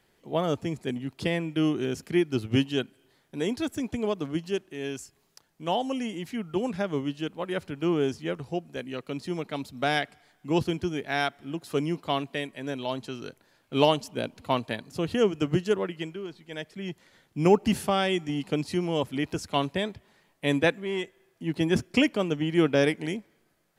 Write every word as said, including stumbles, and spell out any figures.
one of the things that you can do is create this widget. And the interesting thing about the widget is, normally, if you don't have a widget, what you have to do is you have to hope that your consumer comes back, goes into the app, looks for new content, and then launches it, launch that content. So here with the widget, what you can do is you can actually notify the consumer of latest content, and that way you can just click on the video directly,